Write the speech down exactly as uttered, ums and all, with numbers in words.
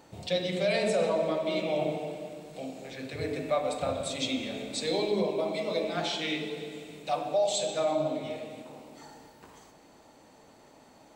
C'è differenza tra un bambino, recentemente il Papa è stato in Sicilia, secondo lui un bambino che nasce dal boss e dalla moglie